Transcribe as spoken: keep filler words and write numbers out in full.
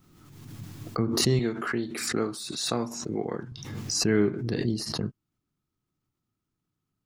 Otego Creek flows southward through the eastern